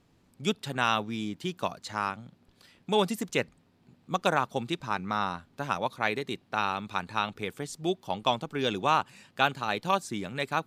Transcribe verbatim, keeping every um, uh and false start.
ยุทธนาวีที่เกาะช้างเมื่อวันที่สิบเจ็ดมกราคมที่ผ่านมาถ้าหากว่าใครได้ติดตามผ่านทางเพจ Facebook ของกองทัพเรือหรือว่าการถ่ายทอดเสียงนะครับ